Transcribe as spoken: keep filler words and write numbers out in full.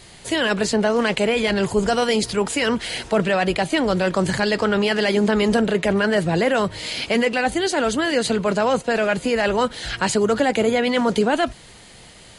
Ha presentado una querella en el juzgado de instrucción por prevaricación contra el concejal de Economía del Ayuntamiento, Enrique Hernández Valero. En declaraciones a los medios, el portavoz Pedro García Hidalgo aseguró que la querella viene motivada